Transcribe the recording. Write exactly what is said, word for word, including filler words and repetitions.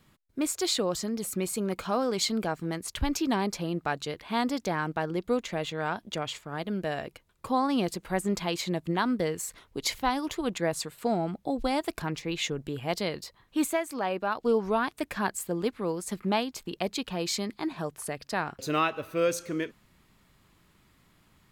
Mr Shorten dismissing the coalition government's twenty nineteen budget handed down by Liberal Treasurer Josh Frydenberg, calling it a presentation of numbers which fail to address reform or where the country should be headed. He says Labor will right the cuts the Liberals have made to the education and health sector. Tonight, the first commitment